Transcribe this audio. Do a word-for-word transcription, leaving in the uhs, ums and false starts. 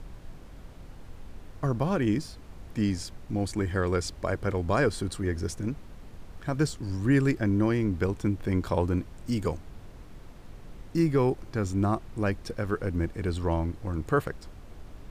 Our bodies, these mostly hairless bipedal biosuits we exist in, have this really annoying built-in thing called an ego. Ego does not like to ever admit it is wrong or imperfect.